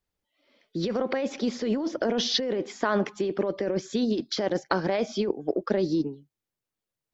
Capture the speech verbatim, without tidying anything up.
Європейський Союз розширить санкції проти Росії через агресію в Україні.